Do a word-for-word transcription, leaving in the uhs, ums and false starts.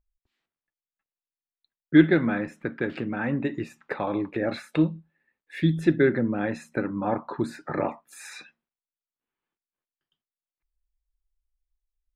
Bürgermeister der Gemeinde ist Karl Gerstl, Vizebürgermeister Markus Ratz.